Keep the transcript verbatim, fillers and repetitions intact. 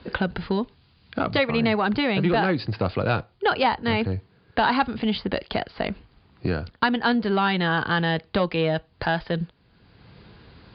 the club before. Oh, Don't really fine. know what I'm doing. Have you got notes and stuff like that? Not yet, no. Okay. But I haven't finished the book yet, so... Yeah. I'm an underliner and a dog ear person.